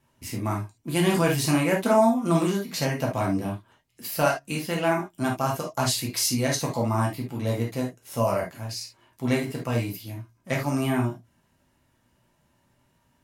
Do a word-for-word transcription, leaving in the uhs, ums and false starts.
Για να έχω έρθει σε έναν γιατρό, νομίζω ότι ξέρει τα πάντα. Θα ήθελα να πάθω ασφυξία στο κομμάτι που λέγεται θώρακας, που λέγεται παΐδια. Έχω μια